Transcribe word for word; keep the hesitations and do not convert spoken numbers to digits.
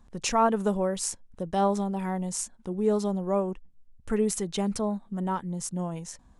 The trot of the horse, the bells on the harness, the wheels on the road, produced a gentle, monotonous noise.